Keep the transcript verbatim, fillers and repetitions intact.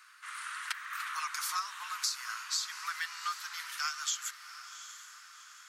Pel que fa al valencià, simplement no tenim dades